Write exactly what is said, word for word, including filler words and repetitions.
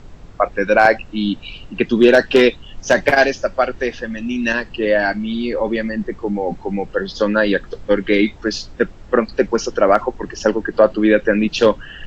parte drag y, y que tuviera que sacar esta parte femenina que a mí, obviamente, como, como persona y actor gay, pues de pronto te cuesta trabajo porque es algo que toda tu vida te han dicho,